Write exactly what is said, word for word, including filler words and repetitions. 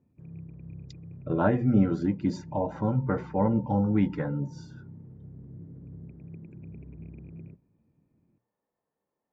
Live music is often performed on weekends.